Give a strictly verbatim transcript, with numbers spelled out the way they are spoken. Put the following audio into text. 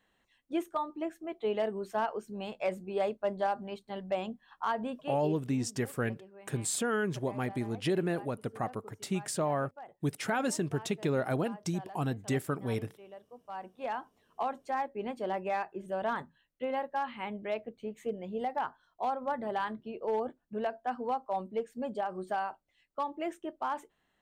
जिस कॉम्प्लेक्स में ट्रेलर घुसा उसमें एसबीआई, पंजाब नेशनल बैंक आदि के all of these different concerns, what might be legitimate, what the proper critiques are. With Travis in particular, I went deep on a different way to trailer को पार किया और चाय पीने चला गया। इस दौरान ट्रेलर का हैंड ब्रेक ठीक से नहीं लगा और वह ढलान की ओर ढुलकता हुआ कॉम्प्लेक्स में जा घुसा। कॉम्प्लेक्स के पास